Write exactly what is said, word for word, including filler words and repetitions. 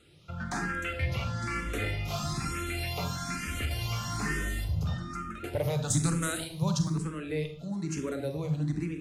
Perfetto, si torna in voce quando sono le undici e quarantadue minuti primi.